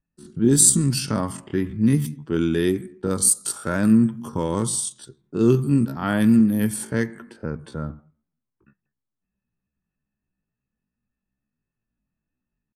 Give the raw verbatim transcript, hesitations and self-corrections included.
wissenschaftlich nicht belegt, dass Trennkost irgendeinen Effekt hätte.